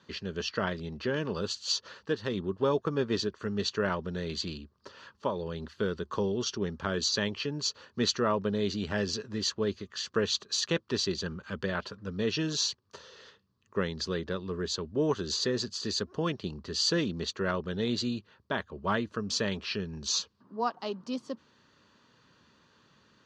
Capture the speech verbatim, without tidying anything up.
of Australian journalists that he would welcome a visit from Mr Albanese. Following further calls to impose sanctions, Mr Albanese has this week expressed scepticism about the measures. Greens leader Larissa Waters says it's disappointing to see Mr Albanese back away from sanctions. What a disappointing